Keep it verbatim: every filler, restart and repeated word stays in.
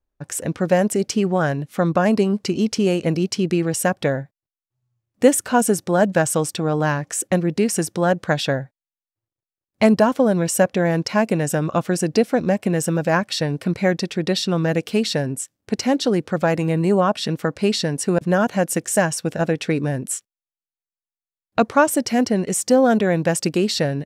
and prevents E T one from binding to E T A and E T B receptor. This causes blood vessels to relax and reduces blood pressure. Endothelin receptor antagonism offers a different mechanism of action compared to traditional medications, potentially providing a new option for patients who have not had success with other treatments. Aprocitentan is still under investigation